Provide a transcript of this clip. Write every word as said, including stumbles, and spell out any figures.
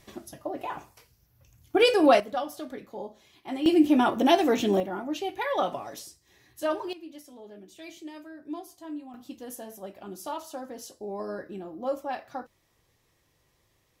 I was like, holy cow. But either way, the doll's still pretty cool. And they even came out with another version later on where she had parallel bars. So I'm going to give you just a little demonstration of her. Most of the time you want to keep this as like on a soft surface or, you know, low flat carpet.